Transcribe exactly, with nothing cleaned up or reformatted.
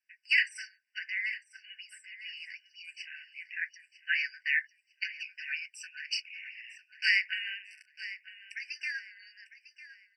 Yes, but there is some misleading impact of oil there. I enjoy it so much. But um, I think um, I think um.